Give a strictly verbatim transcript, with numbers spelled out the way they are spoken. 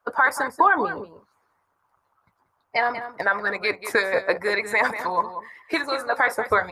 the person for me. And I'm, and I'm going to get to a good example. He just wasn't the person for me.